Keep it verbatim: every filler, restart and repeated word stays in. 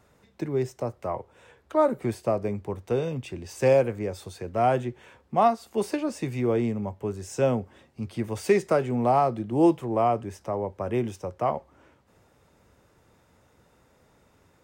estatal. Claro que o Estado é importante, ele serve à sociedade, mas você já se viu aí numa posição em que você está de um lado e do outro lado está o aparelho estatal?